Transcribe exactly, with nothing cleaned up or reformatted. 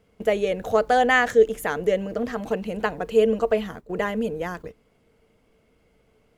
ใจเย็นควอเตอร์หน้าคืออีกสามเดือนมึงต้องทำคอนเทนต์ต่างประเทศมึงก็ไปหากูได้ไม่เห็นยากเลย